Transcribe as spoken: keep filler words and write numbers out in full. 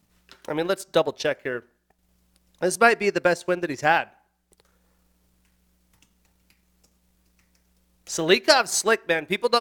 I mean, let's double check here. This might be the best win that he's had. Salikov's slick, man. People don't